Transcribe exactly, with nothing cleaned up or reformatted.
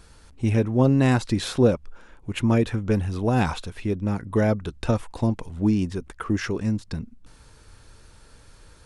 He had one nasty slip, which might have been his last if he had not grabbed a tough clump of weeds at the crucial instant.